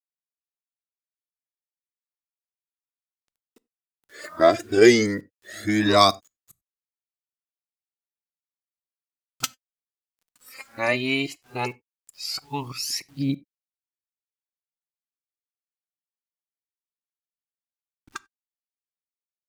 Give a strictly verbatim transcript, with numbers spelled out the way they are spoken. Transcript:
Catherine fut là. Hayistan Surski.